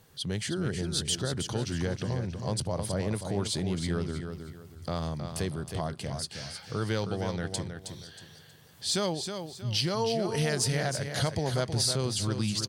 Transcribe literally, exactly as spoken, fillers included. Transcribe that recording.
So make sure, so make sure and subscribe and to Culture Jacked on, on, on Spotify, Spotify, and of course, and of course any of your other um, um, favorite, favorite podcasts, podcasts are available, available on there too. On there too. So, so Joe, Joe has had, has a couple of episodes, episodes released